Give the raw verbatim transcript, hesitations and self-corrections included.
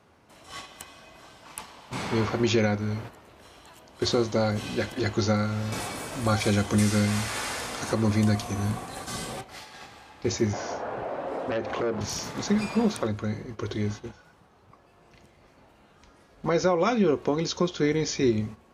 O famigerado. Pessoas da Yakuza, máfia japonesa, acabam vindo aqui, né? Esses bad clubs, não sei como se fala em português. Mas ao lado de Europão eles construíram esse